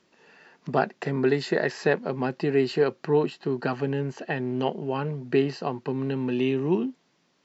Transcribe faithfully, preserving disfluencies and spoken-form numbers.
but can Malaysia accept A multiracial approach to governance and not one based on permanent Malay rule